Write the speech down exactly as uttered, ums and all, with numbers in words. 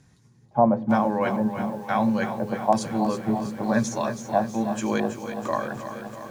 Thomas Mountroy mentioned as a possible location for Lancelot, Castle Joy Guard.